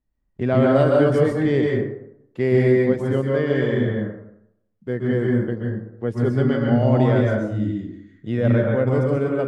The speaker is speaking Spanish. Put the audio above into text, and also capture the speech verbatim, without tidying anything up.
Y la verdad, yo sé que, que en cuestión de, de, que- de que- cuestión de memorias y, y de recuerdos, tú eres la